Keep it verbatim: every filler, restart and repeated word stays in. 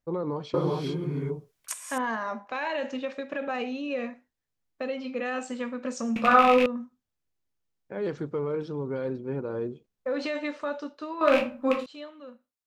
Zona Norte é longe do Rio. Ah, para, tu já foi pra Bahia. Para de graça, já foi pra São Paulo. Ah, já fui pra vários lugares, verdade. Eu já vi foto tua curtindo.